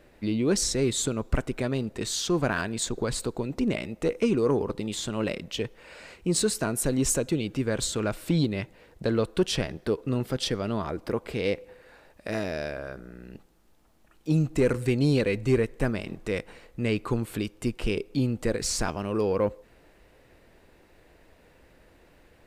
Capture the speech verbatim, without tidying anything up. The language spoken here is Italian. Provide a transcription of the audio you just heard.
Gli U S A sono praticamente sovrani su questo continente e i loro ordini sono legge. In sostanza gli Stati Uniti verso la fine dell'Ottocento non facevano altro che eh, intervenire direttamente nei conflitti che interessavano loro.